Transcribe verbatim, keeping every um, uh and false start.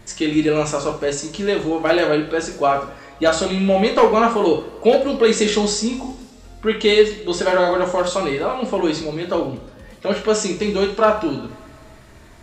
que ele iria lançar só P S cinco e levou, vai levar ele pro P S quatro. E a Sony em momento algum ela falou, compre um PlayStation cinco porque você vai jogar God of War só nele. Ela não falou isso em momento algum. Então tipo assim, tem doido pra tudo.